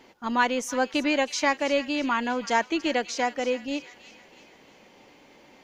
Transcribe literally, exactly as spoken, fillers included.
हमारी स्व की भी रक्षा करेगी, मानव जाति की रक्षा करेगी।